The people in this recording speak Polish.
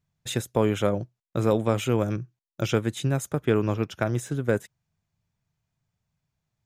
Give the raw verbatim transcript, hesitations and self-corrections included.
się spojrzał, zauważyłem, że wycina z papieru nożyczkami sylwetki.